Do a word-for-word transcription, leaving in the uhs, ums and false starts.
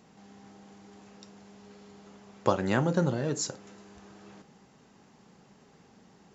парням это нравится